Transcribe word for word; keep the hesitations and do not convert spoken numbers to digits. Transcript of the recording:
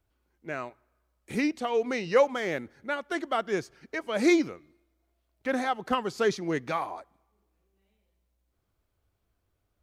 Now, he told me, your man, now think about this. If a heathen can have a conversation with God,